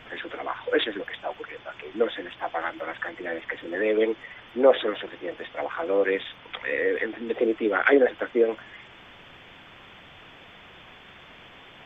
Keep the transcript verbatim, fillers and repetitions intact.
en su trabajo. Eso es lo que está ocurriendo aquí. No se le está pagando las cantidades que se le deben, no son suficientes trabajadores. Eh, en definitiva, hay una situación